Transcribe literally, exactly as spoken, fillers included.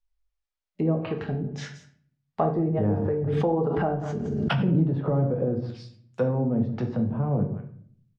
the occupant by doing everything yeah. for the person. I think you describe it as they're almost disempowered